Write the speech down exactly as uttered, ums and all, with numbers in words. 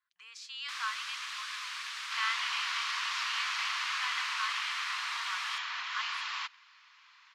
ദേശീയ കായിക വിനോദവും കാനഡയുടെ ദേശീയ ശൈത്യകാല കായിക വിനോദവുമാണ് ഐസ് ഹോക്കി.